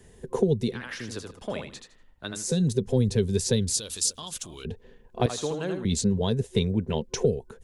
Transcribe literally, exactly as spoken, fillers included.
record the actions of the point, and send the point over the same surface afterward, I saw no reason why the thing would not talk.